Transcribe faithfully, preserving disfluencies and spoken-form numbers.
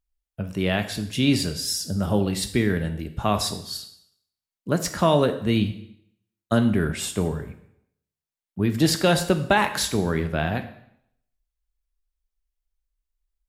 of the Acts of Jesus and the Holy Spirit and the apostles. Let's call it the understory. We've discussed the backstory of Acts.